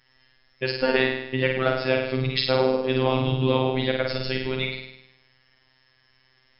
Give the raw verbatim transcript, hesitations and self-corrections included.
Ezta ere, eiakulatzeak feministago edo ahaldunduago bilakatzen zaituenik?